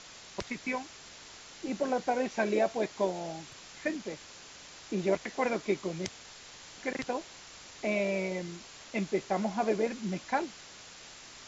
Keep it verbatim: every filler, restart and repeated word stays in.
posición y por la tarde salía pues con gente. Y yo recuerdo que con este secreto eh, empezamos a beber mezcal.